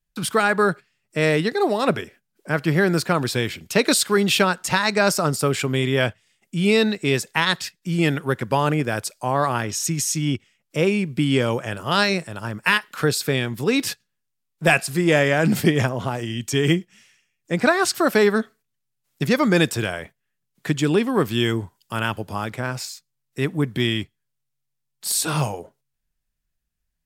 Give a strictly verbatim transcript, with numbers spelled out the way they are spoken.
subscriber, uh, you're going to want to be after hearing this conversation. Take a screenshot, tag us on social media. Ian is at Ian Riccaboni. That's R I C C A B O N I. And I'm at Chris Van Vliet. That's V A N V L I E T. And can I ask for a favor? If you have a minute today, could you leave a review on Apple Podcasts? It would be so